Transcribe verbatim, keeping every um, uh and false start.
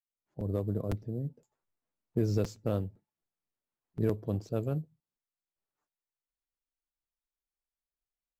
for W ultimate is the span zero point seven